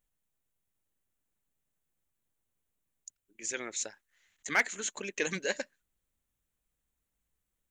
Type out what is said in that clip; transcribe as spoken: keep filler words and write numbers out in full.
الجزيره نفسها. انت معاك فلوس كل الكلام ده؟